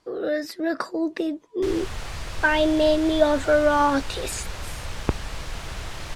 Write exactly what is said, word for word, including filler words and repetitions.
was recorded by many other artists.